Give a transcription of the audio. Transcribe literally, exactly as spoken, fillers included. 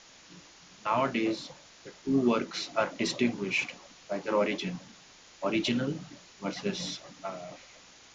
Nowadays, the two works are distinguished by their origin: original versus uh,